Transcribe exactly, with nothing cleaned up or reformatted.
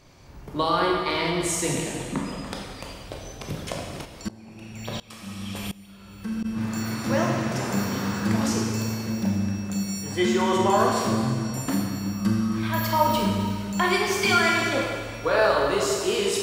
Line and sinker. Well done. Got it. Is this yours, Morris? I told you. I didn't steal anything. Well, this is